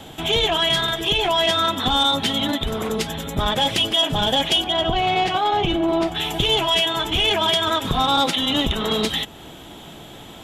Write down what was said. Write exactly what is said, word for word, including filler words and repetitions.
Here I am, here I am, how do you do? Mother finger, mother finger, where are you? Here I am, here I am, how do you do?